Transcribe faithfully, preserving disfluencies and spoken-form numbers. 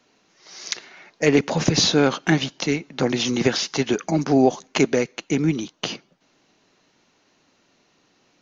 Elle est professeure invitée dans les universités de Hambourg, Québec et Munich.